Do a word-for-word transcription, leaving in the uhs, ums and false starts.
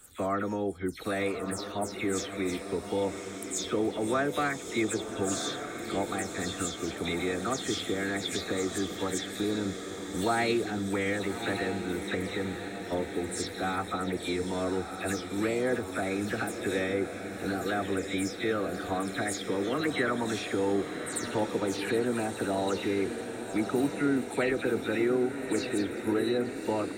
Farnamo, who play in the top tier of Swedish football. So a while back, David's post got my attention on social media, not just sharing exercises, but explaining why and where they fit into the thinking of both the staff and the game model. And it's rare to find that today in that level of detail and context. So I wanted to get him on the show to talk about training methodology. We go through quite a bit of video, which is brilliant, but